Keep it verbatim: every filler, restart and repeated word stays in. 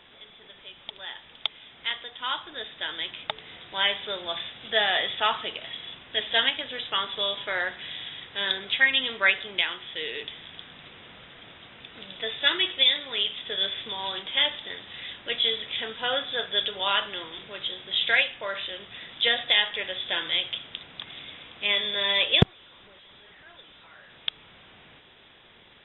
into the pig's lip. At the top of the stomach lies the, the esophagus. The stomach is responsible for um, churning and breaking down food. The stomach then leads to the small intestine, which is composed of the duodenum, which is the straight portion just after the stomach, and the ileum,